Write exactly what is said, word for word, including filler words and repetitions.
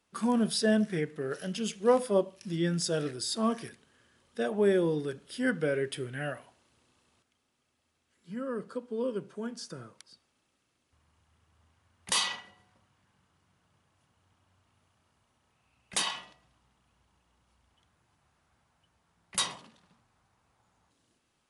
cone of sandpaper and just rough up the inside of the socket. That way it will adhere better to an arrow. Here are a couple other point styles.